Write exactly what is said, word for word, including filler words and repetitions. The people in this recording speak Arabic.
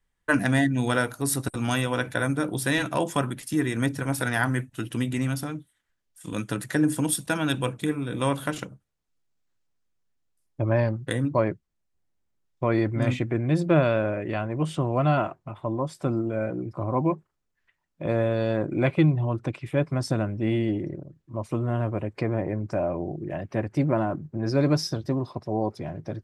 الامان ولا قصه الميه ولا الكلام ده، وثانيا اوفر بكتير. المتر مثلا يا عم ب تلتمية جنيه مثلا، فانت بتتكلم في نص الثمن الباركيه اللي هو الخشب. تمام. فاهم. طيب. طيب ماشي بالنسبة، يعني بص هو أنا خلصت ال- الكهرباء، آه لكن هو التكييفات مثلا دي المفروض إن أنا بركبها إمتى؟ أو يعني ترتيب، أنا بالنسبة لي بس ترتيب الخطوات، يعني